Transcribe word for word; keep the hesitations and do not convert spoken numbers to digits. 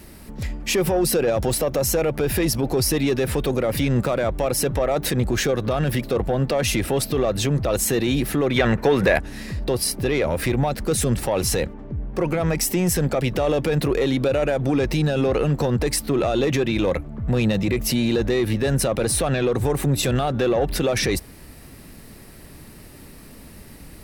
Șefa U S R a postat aseară pe Facebook o serie de fotografii în care apar separat Nicușor Dan, Victor Ponta și fostul adjunct al S R I, Florian Coldea. Toți trei au afirmat că sunt false. Program extins în capitală pentru eliberarea buletinelor în contextul alegerilor. Mâine direcțiile de evidență a persoanelor vor funcționa de la opt la șaisprezece.